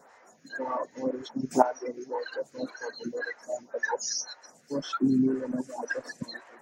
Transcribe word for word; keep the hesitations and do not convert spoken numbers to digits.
The original BlackBerry was the first popular example of push email in a wireless communication.